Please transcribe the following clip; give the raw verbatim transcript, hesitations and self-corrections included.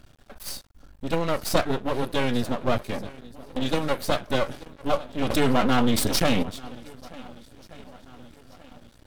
You don't want to accept that what you're doing is not working. And you don't want to accept that what you're doing right now needs to change.